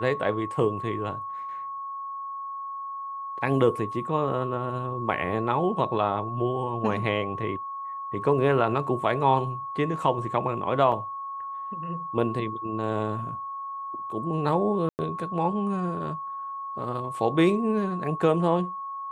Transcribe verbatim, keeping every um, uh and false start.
Đấy, tại vì thường thì là ăn được thì chỉ có là mẹ nấu hoặc là mua ngoài hàng, thì thì có nghĩa là nó cũng phải ngon, chứ nếu không thì không ăn nổi đâu. Mình thì mình ờ, cũng nấu các món ờ, ờ, phổ biến, ờ, ăn cơm thôi.